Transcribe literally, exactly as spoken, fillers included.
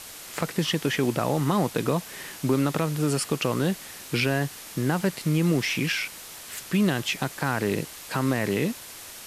faktycznie to się udało. Mało tego, byłem naprawdę zaskoczony, że nawet nie musisz wpinać akary kamery